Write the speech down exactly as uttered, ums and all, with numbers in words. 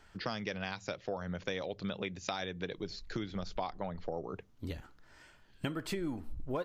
try and get an asset for him if they ultimately decided that it was Kuzma's spot going forward. Yeah. Number two, what